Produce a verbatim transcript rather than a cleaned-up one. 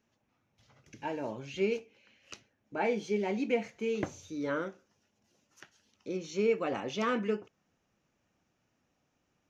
Alors, j'ai bah, j'ai la liberté ici, hein. Et j'ai, voilà, j'ai un bloc.